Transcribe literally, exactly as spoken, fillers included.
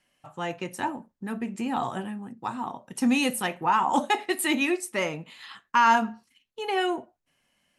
like it's, oh, no big deal. And I'm like, wow. To me, it's like, wow, it's a huge thing. Um, you know,